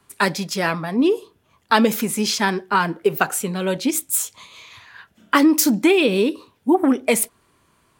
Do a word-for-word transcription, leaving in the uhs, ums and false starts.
Adi Germany. I'm a physician and a vaccinologist. And today, we will explore